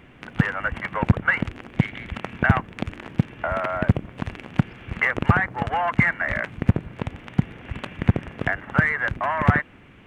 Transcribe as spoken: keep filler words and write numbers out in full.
then unless you vote with me. Now, uh, if Mike will walk in there and say that, all right,